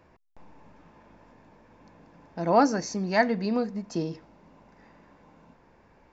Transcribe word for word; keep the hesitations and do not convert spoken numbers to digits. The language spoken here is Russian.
роза семья любимых детей